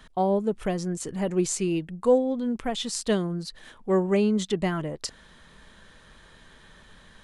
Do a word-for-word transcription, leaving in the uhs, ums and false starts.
All the presents it had received, gold and precious stones, were ranged about it.